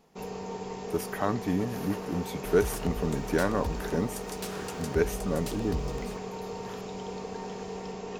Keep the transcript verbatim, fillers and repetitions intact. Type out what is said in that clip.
Das County liegt im Südwesten von Indiana und grenzt im Westen an Illinois.